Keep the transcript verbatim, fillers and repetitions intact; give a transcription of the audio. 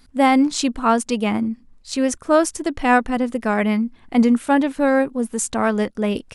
Then she paused again. She was close to the parapet of the garden, and in front of her was the starlit lake.